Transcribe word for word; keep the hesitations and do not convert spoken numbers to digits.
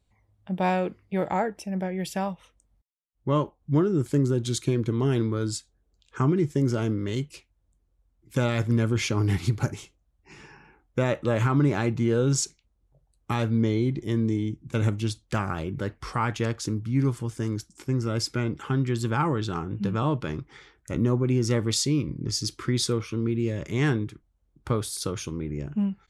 about your art and about yourself? Well, one of the things that just came to mind was how many things I make that I've never shown anybody. That, like, how many ideas I've made in the that have just died, like projects and beautiful things, things that I spent hundreds of hours on mm-hmm. developing that nobody has ever seen. This is pre-social media and post-social media. Mm.